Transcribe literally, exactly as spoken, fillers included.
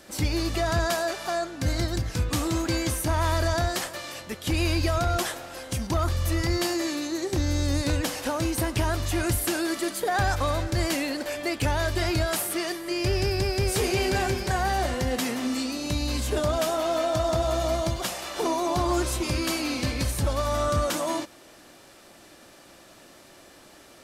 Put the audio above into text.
티가 않는 우리 사랑 내 기억 추억들 더 이상 감출 수조차 없는 내가 되었으니 지난 날은 잊어 오직